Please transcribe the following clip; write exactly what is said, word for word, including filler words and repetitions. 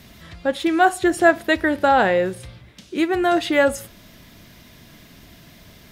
But she must just have thicker thighs, even though she has